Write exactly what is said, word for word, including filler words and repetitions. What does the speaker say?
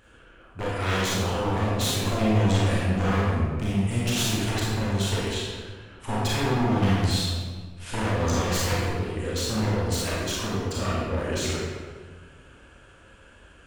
But as the whole hemisphere cleaned and darkened, being anxiously fixed upon his face, for terrible winds fell as unexpectedly as thunderbolts at this critical time of our history.